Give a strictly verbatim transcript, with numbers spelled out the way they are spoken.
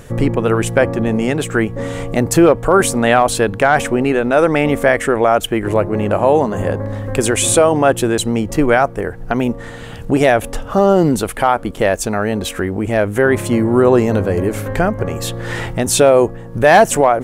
people that are respected in the industry, and to a person they all said, gosh, we need another manufacturer of loudspeakers like we need a hole in the head, because there's so much of this Me Too out there. I mean, we have tons of copycats in our industry. We have very few really innovative companies. And so that's why